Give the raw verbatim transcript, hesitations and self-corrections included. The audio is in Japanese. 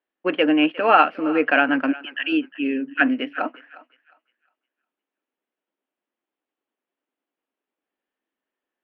降りたくない人はその上からなんか見てたりっていう感じですか？